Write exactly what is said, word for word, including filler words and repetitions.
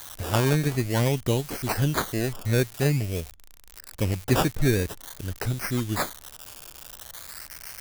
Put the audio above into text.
The howling of the wild dogs was henceforth heard no more. They had disappeared, and the country was